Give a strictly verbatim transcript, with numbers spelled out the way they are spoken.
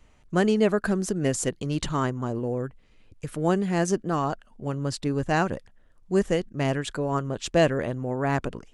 Money never comes amiss at any time, my lord. If one has it not, one must do without it. With it, matters go on much better and more rapidly.